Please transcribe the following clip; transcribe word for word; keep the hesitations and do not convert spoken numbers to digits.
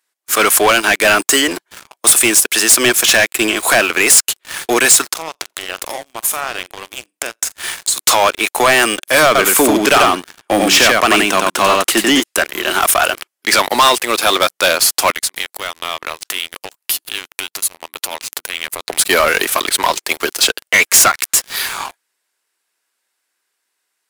för att få den här garantin. Och så finns det, precis som i en försäkring, en självrisk. Och resultatet blir att om affären går om intet så tar E K N över fordran om köparna inte har betalat krediten i den här affären. Liksom, om allting går åt helvete så tar liksom E K N över allting, och i utbyte så har man betalat lite pengar för att de ska göra det ifall liksom allting skiter sig. Exakt.